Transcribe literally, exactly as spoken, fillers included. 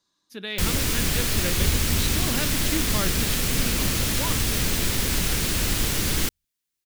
Today, how many times yesterday, but you still have the cue cards that you